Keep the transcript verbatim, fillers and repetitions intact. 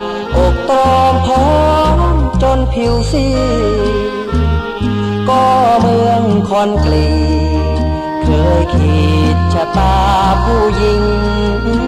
อกตรอมท้องจนผิวซีก็เมืองคอนกรีตเคยขีดชะตาผู้หญิง